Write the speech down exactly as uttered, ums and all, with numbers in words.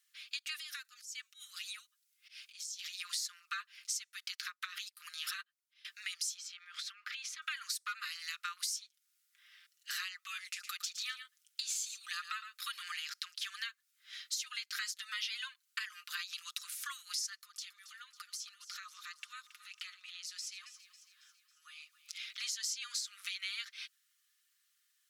Et tu verras comme c'est beau, Rio. Et si Rio s'en bat, c'est peut-être à Paris qu'on ira. Même si ces murs sont gris, ça balance pas mal là-bas aussi. Ras-le-bol du quotidien, ici ou là-bas, prenons l'air tant qu'il y en a. Sur les traces de Magellan, allons brailler notre flot au cinquantième hurlant comme si notre art oratoire pouvait calmer les océans. Ouais, les océans sont vénères.